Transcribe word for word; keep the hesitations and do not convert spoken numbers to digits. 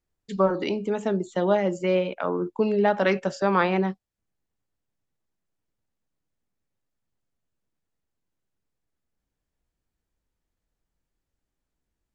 برضو انت مثلا بتسواها ازاي، او يكون لها طريقة تسوية معينة؟